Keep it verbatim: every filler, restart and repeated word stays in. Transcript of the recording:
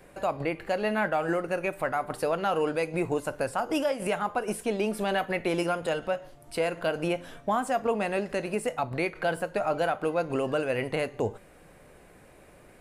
तो अपडेट कर लेना डाउनलोड करके फटाफट से, वरना रोल बैक भी हो सकता है। साथ ही गाइस यहाँ पर इसके लिंक्स मैंने अपने टेलीग्राम चैनल पर शेयर कर दिए, वहाँ से आप लोग मैनुअली तरीके से अपडेट कर सकते हो अगर आप लोग का ग्लोबल वेरिएंट है तो।